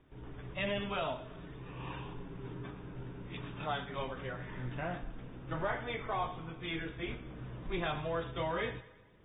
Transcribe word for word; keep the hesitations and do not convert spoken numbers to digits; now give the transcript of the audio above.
And then, Will, it's time to go over here. Okay. Directly across from the theater seat, we have more stories.